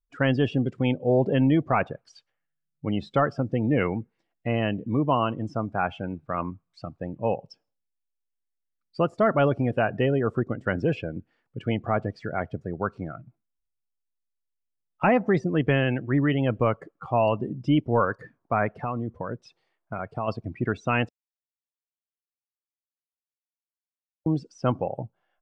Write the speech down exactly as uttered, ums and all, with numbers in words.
transition between old and new projects. When you start something new and move on in some fashion from something old. So let's start by looking at that daily or frequent transition between projects you're actively working on. I have recently been rereading a book called Deep Work by Cal Newport. Uh, Cal is a computer science. It seems simple,